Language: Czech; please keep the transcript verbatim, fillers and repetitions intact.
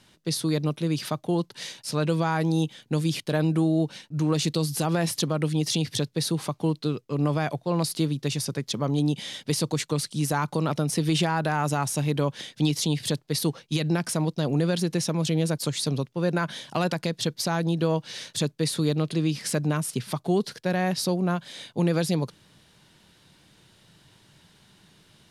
vpisu jednotlivých fakult, sledování nových trendů, důležitost zavést třeba do vnitřních předpisů fakult nové okolnosti. Víte, že se teď třeba mění vysokoškolský zákon a ten si vyžádá zásahy do vnitřních předpisů jednak samotné univerzity samozřejmě, za což jsem zodpovědná, ale také přepsání do předpisů jednotlivých sedmnácti fakult, které jsou na univerzitě.